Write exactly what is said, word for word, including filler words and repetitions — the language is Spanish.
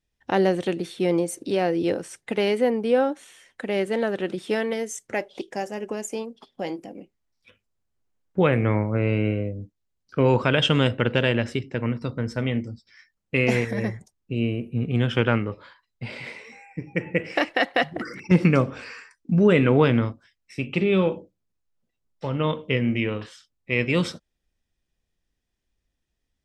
a las religiones y a Dios. ¿Crees en Dios? ¿Crees en las religiones? ¿Practicas algo así? Cuéntame. Bueno, eh, ojalá yo me despertara de la siesta con estos pensamientos eh, y, y- y no llorando. No, bueno, bueno, si creo o no en Dios. Eh, Dios